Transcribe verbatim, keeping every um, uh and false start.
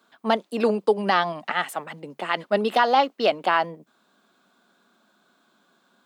มันอีลุงตุงนางอ่ะสัมพันธ์ถึงกันมันมีการแลกเปลี่ยนกัน